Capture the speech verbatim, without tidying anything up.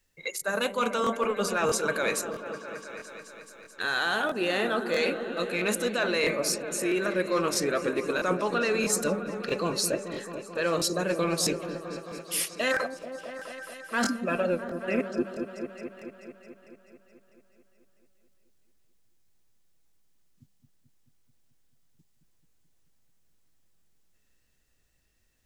Está recortado por los lados en la cabeza. Ah, bien, ok. Ok, no estoy tan lejos. Sí, la reconocí, la película. Tampoco la he visto, que conste, pero sí la reconocí. Eh, ah, claro.